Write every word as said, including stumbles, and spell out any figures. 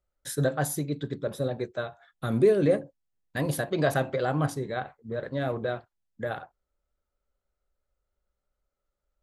sedang asik gitu kita misalnya kita ambil dia nangis tapi nggak sampai lama sih Kak. Biarnya udah udah